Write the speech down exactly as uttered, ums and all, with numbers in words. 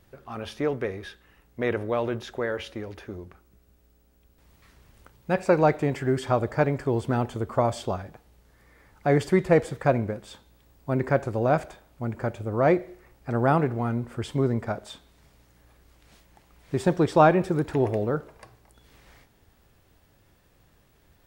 on a steel base made of welded square steel tube. Next, I'd like to introduce how the cutting tools mount to the cross slide. I use three types of cutting bits, one to cut to the left, one to cut to the right, and a rounded one for smoothing cuts. They simply slide into the tool holder,